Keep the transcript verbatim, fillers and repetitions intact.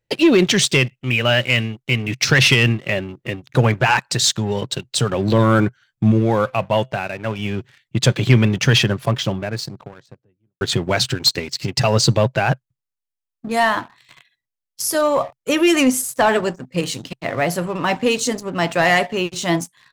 you interested, Mila, in in nutrition and and going back to school to sort of learn more about that? I know you you took a human nutrition and functional medicine course at the University of Western States. Can you tell us about that? Yeah. So it really started with the patient care, right? So for my patients, with my dry eye patients,